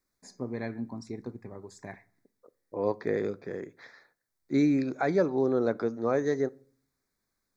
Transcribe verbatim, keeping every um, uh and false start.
va a haber algún concierto que te va a gustar. Ok, ok. ¿Y hay alguno en la que no haya llenado?